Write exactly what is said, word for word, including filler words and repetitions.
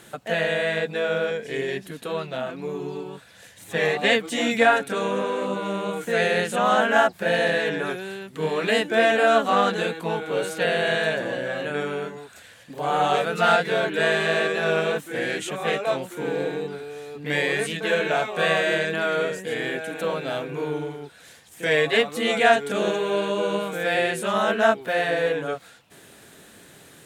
à peine et tout ton amour. Fais des petits gâteaux, faisant l'appel pour les pèlerins de Compostelle. Brave Madeleine, fais chauffer ton four, mets-y de la peine et tout ton amour. Fais des petits gâteaux, faisant l'appel